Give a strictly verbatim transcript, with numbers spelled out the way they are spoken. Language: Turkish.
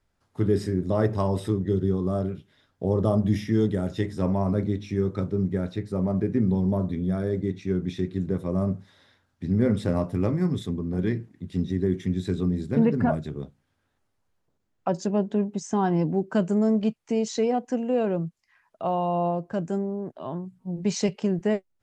Kulesi, Lighthouse'u görüyorlar. Oradan düşüyor, gerçek zamana geçiyor. Kadın gerçek zaman dediğim normal dünyaya geçiyor bir şekilde falan. Bilmiyorum, sen hatırlamıyor musun bunları? İkinci ile üçüncü sezonu Şimdi izlemedin mi ka- acaba? acaba dur bir saniye. Bu kadının gittiği şeyi hatırlıyorum. Aa, kadın um, bir şekilde